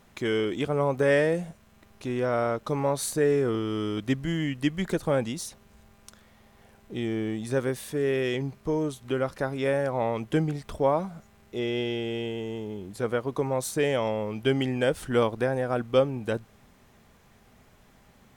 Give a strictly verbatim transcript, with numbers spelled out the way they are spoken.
euh, irlandais qui a commencé euh, début, début quatre-vingt-dix. Euh, ils avaient fait une pause de leur carrière en deux mille trois et ils avaient recommencé en deux mille neuf. Leur dernier album date